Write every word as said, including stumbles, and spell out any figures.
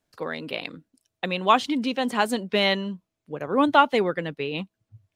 scoring game. I mean, Washington defense hasn't been what everyone thought they were going to be.